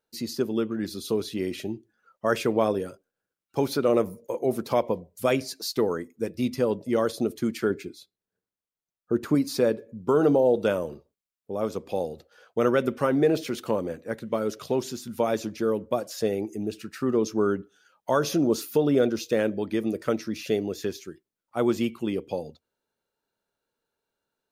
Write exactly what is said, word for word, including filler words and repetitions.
Civil Liberties Association, Harsha Walia, posted on a over top a Vice story that detailed the arson of two churches. Her tweet said, "Burn them all down." Well, I was appalled when I read the Prime Minister's comment, echoed by his closest advisor, Gerald Butts, saying, in Mister Trudeau's word, arson was fully understandable given the country's shameless history. I was equally appalled.